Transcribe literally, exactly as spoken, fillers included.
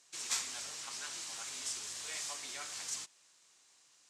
เราต้องทำหน้าที่ของเราให้ดีที่สุดเพื่อให้เขามียอดขายสูง